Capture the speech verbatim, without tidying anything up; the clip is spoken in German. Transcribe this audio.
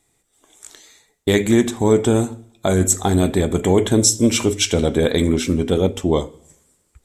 Er gilt heute als einer der bedeutendsten Schriftsteller der englischen Literatur.